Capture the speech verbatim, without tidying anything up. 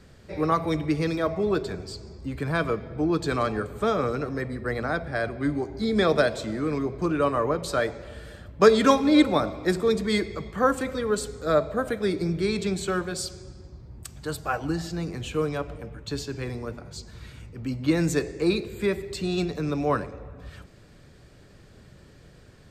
We're not going to be handing out bulletins. You can have a bulletin on your phone, or maybe you bring an iPad. We will email that to you and we will put it on our website, but you don't need one. It's going to be a perfectly, uh, perfectly engaging service just by listening and showing up and participating with us. It begins at eight fifteen in the morning.